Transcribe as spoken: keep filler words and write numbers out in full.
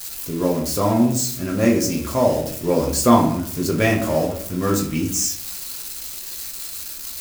the Rolling Stones, in a magazine called Rolling Stone. There's a band called the Mersey Beats.